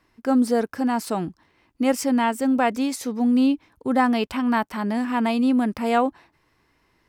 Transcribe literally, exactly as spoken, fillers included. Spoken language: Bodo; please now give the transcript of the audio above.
गोमजोर खोनासं, नेर्सोना जोंबादि सुबुंनि उदाङै थांना थानो हानायनि मोनथायाव